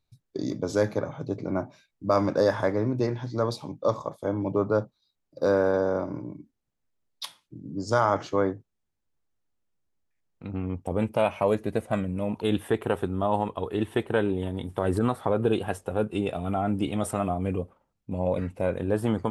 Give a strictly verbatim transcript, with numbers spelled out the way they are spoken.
بذاكر او حته ان انا بعمل اي حاجه، دي مضايقني حته ان انا بصحى متاخر، فاهم الموضوع ده؟ آم، بيزعل شويه. مم، طب انت حاولت تفهم منهم ايه الفكرة في دماغهم، او ايه الفكرة اللي يعني انتوا عايزين اصحى بدري هستفاد ايه، او انا عندي ايه مثلا اعمله؟ ما هو انت لازم يكون